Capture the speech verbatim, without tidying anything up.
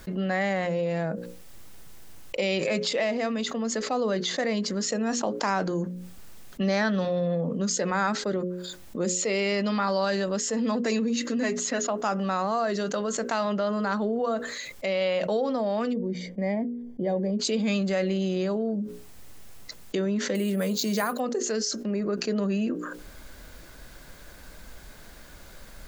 né? É, é, é, é realmente como você falou, é diferente. Você não é assaltado, né, no, no semáforo. Você, numa loja, você não tem o risco, né, de ser assaltado numa loja. Então, você tá andando na rua é, ou no ônibus, né? E alguém te rende ali. Eu, eu, infelizmente, já aconteceu isso comigo aqui no Rio.